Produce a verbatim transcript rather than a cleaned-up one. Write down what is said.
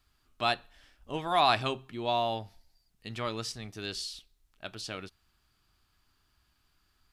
But overall, I hope you all enjoy listening to this episode.